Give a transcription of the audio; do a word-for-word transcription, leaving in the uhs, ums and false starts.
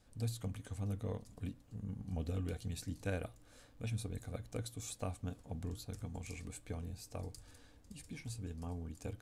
dość skomplikowanego modelu, jakim jest litera. Weźmy sobie kawałek tekstu, wstawmy, obrócę go może, żeby w pionie stał i wpiszmy sobie małą literkę